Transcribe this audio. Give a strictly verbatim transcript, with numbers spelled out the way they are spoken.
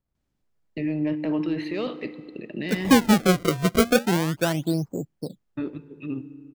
自分がやったことですよってことだよね。民間人として。うんうん。